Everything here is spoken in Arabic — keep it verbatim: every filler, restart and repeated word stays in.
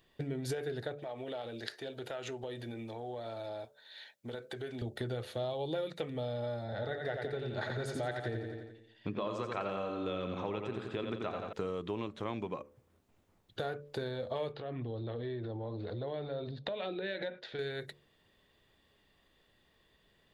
الميمزات اللي كانت معمولة على الاغتيال بتاع جو بايدن ان هو مرتبين له كده، فوالله قلت اما ارجع كده الاحداث معاك تاني. انت قصدك على محاولات الاغتيال بتاعت دونالد ترامب بقى؟ بتاعت اه ترامب ولا هو ايه ده مؤاخذة، اللي هو الطلقة اللي هي جت في